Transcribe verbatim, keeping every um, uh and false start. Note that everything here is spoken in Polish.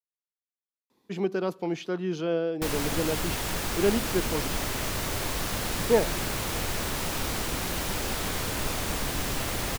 Byśmy teraz pomyśleli, że nie wiem, będziemy jakieś relikwie tworzyć. Nie.